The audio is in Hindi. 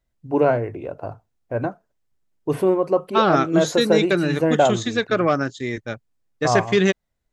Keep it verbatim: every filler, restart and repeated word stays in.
बुरा आइडिया था, है ना। उसमें मतलब कि हाँ, उससे नहीं अननेसेसरी करना चाहिए, चीजें कुछ डाल उसी दी से थी। करवाना चाहिए था। जैसे हाँ फिर